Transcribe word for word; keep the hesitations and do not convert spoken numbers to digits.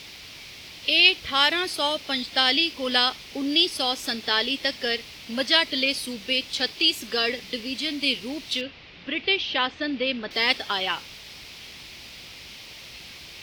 एह् ठारां सौ पंजताली कोला उन्नी सौ संताली तक्कर मझाटले सूबे छत्तीसगढ़ डिवीजन दे रूप च ब्रिटिश शासन दे मतैह्त आया।